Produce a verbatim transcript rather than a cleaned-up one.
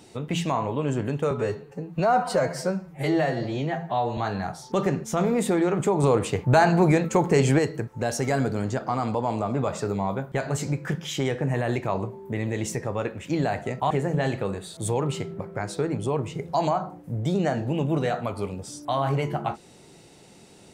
Pişman oldun, üzüldün, tövbe ettin. Ne yapacaksın? Helalliğini alman lazım. Bakın samimi söylüyorum, çok zor bir şey. Ben bugün çok tecrübe ettim. Derse gelmeden önce anam babamdan bir başladım abi. Yaklaşık bir kırk kişiye yakın helallik aldım. Benim de liste kabarıkmış. İlla ki herkese helallik alıyorsun. Zor bir şey. Bak ben söyleyeyim, zor bir şey. Ama dinen bunu burada yapmak zorundasın. Ahirete ak